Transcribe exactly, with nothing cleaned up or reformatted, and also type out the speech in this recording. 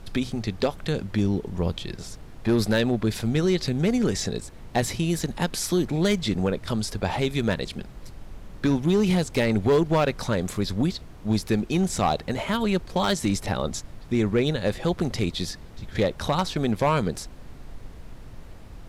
speaking to Doctor Bill Rogers. Bill's name will be familiar to many listeners as he is an absolute legend when it comes to behaviour management. Bill really has gained worldwide acclaim for his wit, wisdom, insight, and how he applies these talents to the arena of helping teachers to create classroom environments